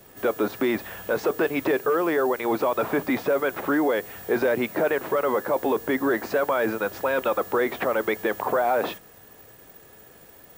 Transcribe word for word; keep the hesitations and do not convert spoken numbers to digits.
up the speeds. That's something he did earlier when he was on the fifty-seventh freeway, is that he cut in front of a couple of big rig semis and then slammed on the brakes trying to make them crash.